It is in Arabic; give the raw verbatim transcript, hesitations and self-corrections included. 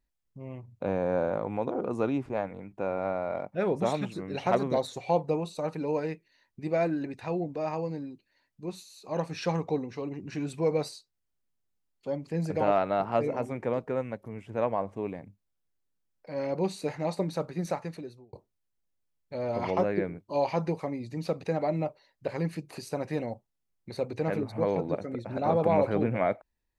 مم. آه، والموضوع بيبقى ظريف يعني. انت ايوه بصراحة بص، مش حجز مش الحجز بتاع حابب. الصحاب ده، بص عارف اللي هو ايه، دي بقى اللي بتهون بقى هون ال... بص قرف الشهر كله، مش هقول- مش الاسبوع بس، فاهم؟ بتنزل انت بقى انا حاسس حاسس من كلامك كده انك مش بتلعب على طول يعني. آه بص احنا اصلا مثبتين ساعتين في الاسبوع، آه طب والله حد جامد. اه حد وخميس، دي مثبتينها بقالنا داخلين في في السنتين اهو، مثبتينها في حلو الاسبوع حد والله. وخميس بنلعبها ممكن بقى ما على تاخدوني طول. معاك.